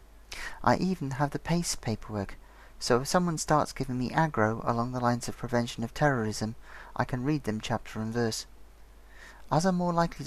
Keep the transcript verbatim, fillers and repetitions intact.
I even have the PACE paperwork, so if someone starts giving me aggro along the lines of prevention of terrorism, I can read them chapter and verse. As I'm more likely